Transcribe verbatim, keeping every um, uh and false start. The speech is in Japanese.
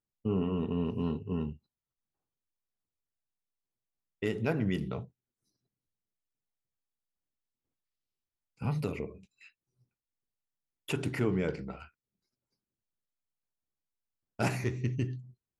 うんうんうんうんうん。え、何見んの？なんだろう。ちょっと興味あるな。はい。